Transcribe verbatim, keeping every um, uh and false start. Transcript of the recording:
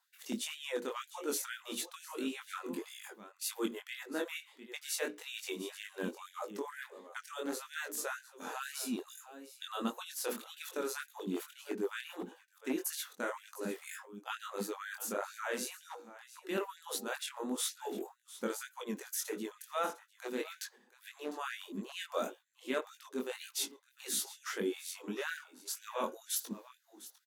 В течение этого года сравнить Тору и Евангелие. Сегодня перед нами пятьдесят третья недельная глава Торы, которая называется Хаазину. Она находится в книге Второзакония, в книге Деварим, в тридцать второй главе. Она называется Хаазину по первому значимому слову. Второзаконие тридцать один два говорит: «Внимай, небо, я буду говорить, и слушай, земля, слова уст».